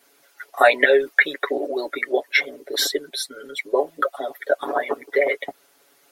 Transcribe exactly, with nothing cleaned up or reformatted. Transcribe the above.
I know people will be watching The Simpsons long after I am dead.